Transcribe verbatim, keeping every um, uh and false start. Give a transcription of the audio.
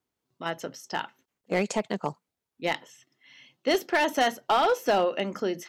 Lots of stuff. Very technical. Yes. This process also includes